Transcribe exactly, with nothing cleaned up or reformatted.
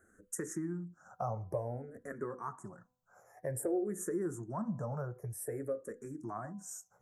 tissue, um, bone, and or ocular. And so what we say is one donor can save up to eight lives